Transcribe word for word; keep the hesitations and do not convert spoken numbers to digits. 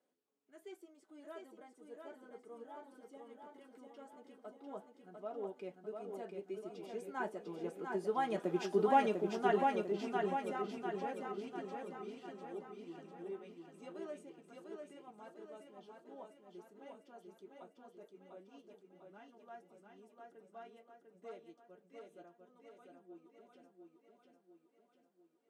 На сесії міської ради обранці затвердили програму соціальної підтримки учасників АТО на два роки до кінця дві тисячі шістнадцятого для протезування та відшкодування комунальних з'явилася і перспектива мати власне житло для сімей учасників АТО та інвалідів. Комунальну власність місто придбає дев'ять квартир за рахунок пайової участі.